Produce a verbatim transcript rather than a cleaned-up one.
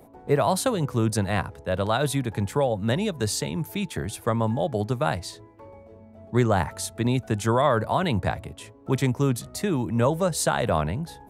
It also includes an app that allows you to control many of the same features from a mobile device. Relax beneath the Girard awning package, which includes two Nova side awnings,